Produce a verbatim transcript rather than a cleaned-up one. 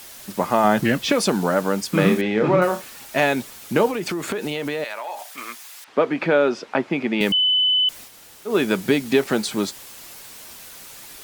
behind, yep. show some reverence maybe mm-hmm. or whatever. And nobody threw a fit in the N B A at all. Mm-hmm. But because I think in the N B A, really the big difference was